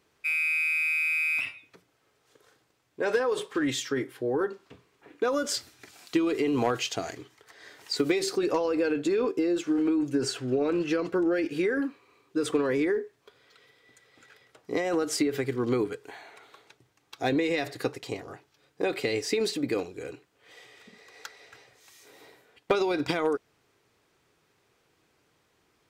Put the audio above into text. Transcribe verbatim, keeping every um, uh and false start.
Now that was pretty straightforward. Now let's do it in march time. So basically all I got to do is remove this one jumper right here, this one right here, and let's see if I can remove it. I may have to cut the camera. Okay, seems to be going good. By the way, the power